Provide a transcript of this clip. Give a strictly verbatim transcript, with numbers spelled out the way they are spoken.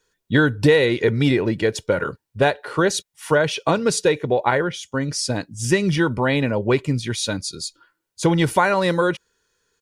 your day immediately gets better. That crisp, fresh, unmistakable Irish Spring scent zings your brain and awakens your senses. So when you finally emerge